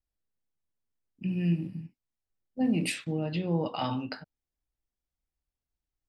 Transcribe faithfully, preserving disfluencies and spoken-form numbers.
嗯，那你除了就嗯，可